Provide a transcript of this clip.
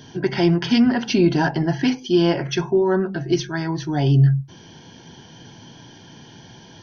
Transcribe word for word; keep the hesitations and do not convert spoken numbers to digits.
He became king of Judah in the fifth year of Jehoram of Israel's reign.